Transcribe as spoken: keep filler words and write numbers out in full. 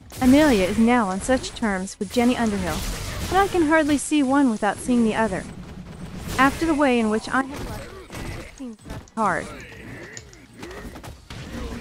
Amelia is now on such terms with Jenny Underhill, but I can hardly see one without seeing the other. After the way in which I have left it, it seems rather hard.